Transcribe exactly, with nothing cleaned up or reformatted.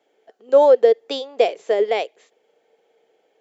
no the thing that selects